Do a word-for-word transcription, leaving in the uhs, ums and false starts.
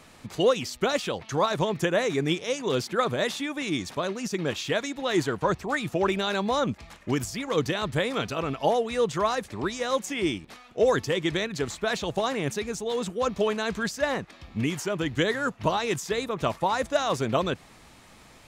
Employee special. Drive home today in the A-lister of S U Vs by leasing the Chevy Blazer for three hundred forty-nine dollars a month with zero down payment on an all-wheel drive three L T. Or take advantage of special financing as low as one point nine percent. Need something bigger? Buy and save up to five thousand dollars on the